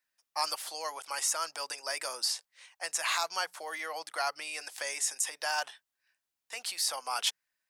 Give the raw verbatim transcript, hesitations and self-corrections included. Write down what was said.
on the floor with my son building Legos, and to have my four-year-old grab me in the face and say, "Dad, thank you so much."